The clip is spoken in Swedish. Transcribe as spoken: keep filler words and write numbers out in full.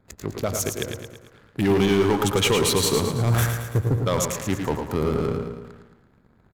klassiker. Vi gjorde ju Rockers by Choice också. Ja. Dansk hiphop.